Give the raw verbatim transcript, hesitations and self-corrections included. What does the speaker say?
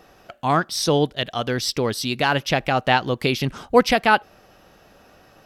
aren't sold at other stores. So you got to check out that location or check out